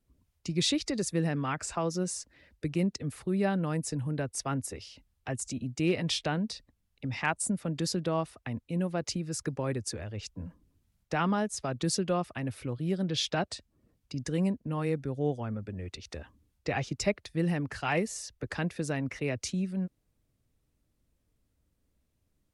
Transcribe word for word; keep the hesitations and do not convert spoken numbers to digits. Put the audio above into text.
Die Geschichte des Wilhelm-Marx-Hauses beginnt im Frühjahr neunzehnhundertzwanzig, als die Idee entstand, im Herzen von Düsseldorf ein innovatives Gebäude zu errichten. Damals war Düsseldorf eine florierende Stadt, die dringend neue Büroräume benötigte. Der Architekt Wilhelm Kreis, bekannt für seinen kreativen